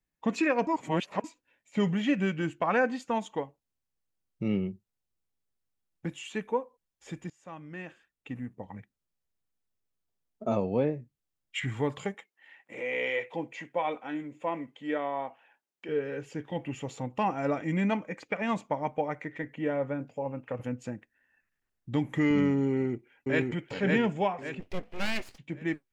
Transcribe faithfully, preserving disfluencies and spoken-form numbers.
Quand il y a les rapports, faut c'est obligé de de se parler à distance, quoi. Mmh. Mais tu sais quoi? C'était sa mère qui lui parlait. Ah ouais? Tu vois le truc? Et quand tu parles à une femme qui a, heu, cinquante ou soixante ans, elle a une énorme expérience par rapport à quelqu'un qui a vingt-trois, vingt-quatre, vingt-cinq. Donc, Mmh. heu, elle peut très bien voir ce qui te plaît, ce qui te plaît